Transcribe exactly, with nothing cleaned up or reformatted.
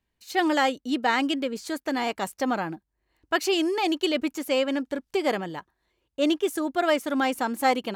വർഷങ്ങളായി ഈ ബാങ്കിൻറെ വിശ്വസ്തനായ കസ്റ്റമറാണ്, പക്ഷേ ഇന്ന് എനിക്ക് ലഭിച്ച സേവനം തൃപ്തികരമല്ല. എനിക്ക് സൂപ്പർവൈസറുമായി സംസാരിക്കണം.